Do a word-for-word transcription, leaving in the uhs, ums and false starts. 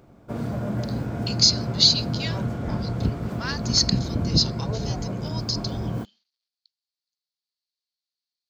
Ik sil besykje om it problematyske fan dizze opwetting oan te tonen.